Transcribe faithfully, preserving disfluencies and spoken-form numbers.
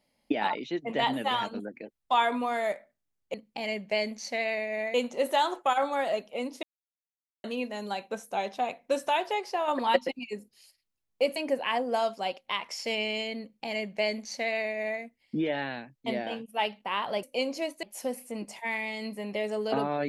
Yeah, you should and definitely have a look at. Far more an adventure. It, it sounds far more like interesting than like the Star Trek. The Star Trek show I'm watching is it's because I love like action and adventure. Yeah, and yeah. things like that, like interesting twists and turns, and there's a little. Oh,